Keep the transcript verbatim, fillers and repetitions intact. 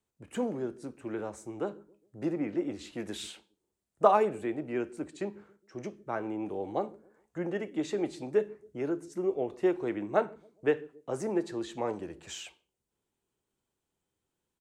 Bütün bu yaratıcılık türleri aslında birbiriyle ilişkilidir. Daha iyi düzeyinde bir yaratıcılık için çocuk benliğinde olman, gündelik yaşam içinde yaratıcılığını ortaya koyabilmen ve azimle çalışman gerekir.